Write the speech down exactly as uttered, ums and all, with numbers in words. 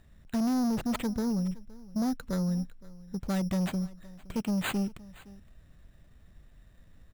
"My name is Mister Berwin, Mark Berwin," replied Denzil, taking a seat.